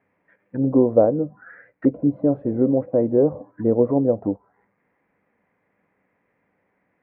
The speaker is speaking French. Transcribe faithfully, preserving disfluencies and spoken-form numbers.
Ingo Van, technicien chez Jeux Mon Schneider, les rejoint bientôt.